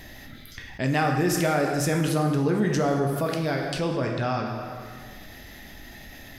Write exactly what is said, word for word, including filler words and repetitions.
And now this guy, this Amazon delivery driver, fucking got killed by a dog.